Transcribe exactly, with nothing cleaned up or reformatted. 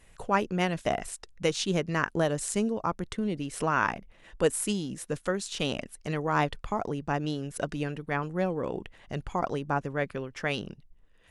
quite manifest that she had not let a single opportunity slide, but seized the first chance and arrived partly by means of the Underground Railroad and partly by the regular train.